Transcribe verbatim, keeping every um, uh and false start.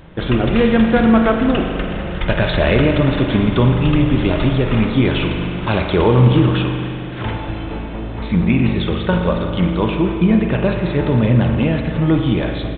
Για συναυλία για μητέρμα καπνού. Τα καυσαέρια των αυτοκινήτων είναι επιβλαβή για την υγεία σου, αλλά και όλων γύρω σου. Συντήρησε σωστά το αυτοκίνητό σου ή αντικατάστησέ το με ένα νέας τεχνολογίας.